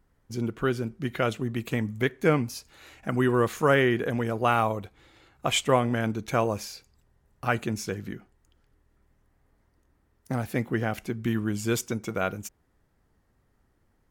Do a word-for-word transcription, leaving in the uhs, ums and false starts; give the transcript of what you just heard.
into prison because we became victims and we were afraid and we allowed a strong man to tell us, I can save you. And I think we have to be resistant to that. And